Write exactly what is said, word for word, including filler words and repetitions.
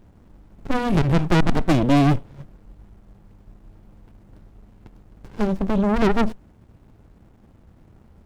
พ่อเห็นทำตัวปกติดีใครจะไปรู้เลยว่า